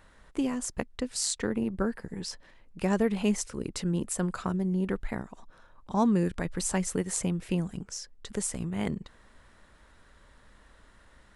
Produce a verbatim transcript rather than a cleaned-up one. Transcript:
the aspect of sturdy burghers, gathered hastily to meet some common need or peril, all moved by precisely the same feelings, to the same end.